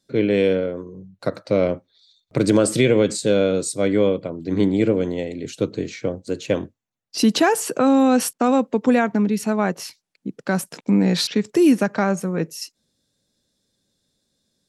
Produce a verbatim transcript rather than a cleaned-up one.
или как-то продемонстрировать свое там доминирование или что-то еще? Зачем? Сейчас э, стало популярным рисовать какие-то кастомные шрифты и заказывать